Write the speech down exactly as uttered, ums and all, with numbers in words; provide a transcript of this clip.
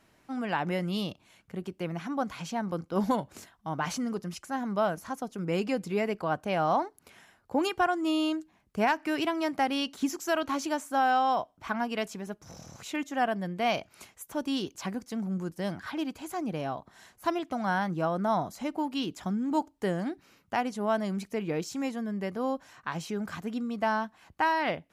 물 라면이 그렇기 때문에 한번 다시 한번 또 어, 맛있는 거 좀 식사 한번 사서 좀 먹여드려야 될 것 같아요. 공이팔오 님 대학교 일 학년 딸이 기숙사로 다시 갔어요. 방학이라 집에서 푹 쉴 줄 알았는데 스터디, 자격증 공부 등 할 일이 태산이래요. 삼 일 동안 연어, 쇠고기, 전복 등 딸이 좋아하는 음식들을 열심히 해줬는데도 아쉬움 가득입니다. 딸,